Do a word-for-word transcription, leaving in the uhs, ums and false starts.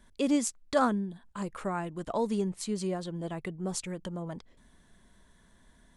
"It is done!" I cried with all the enthusiasm that I could muster at the moment.